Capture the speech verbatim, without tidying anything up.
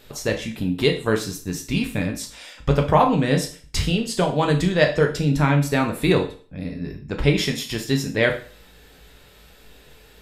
that you can get versus this defense. But the problem is teams don't want to do that thirteen times down the field. The patience just isn't there.